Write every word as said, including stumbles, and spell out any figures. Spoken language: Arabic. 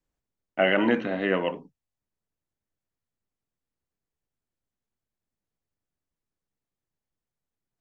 غنتها هي برضه.